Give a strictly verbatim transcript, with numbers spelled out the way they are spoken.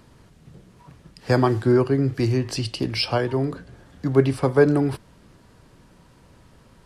Hermann Göring behielt sich die Entscheidung über die Verwendung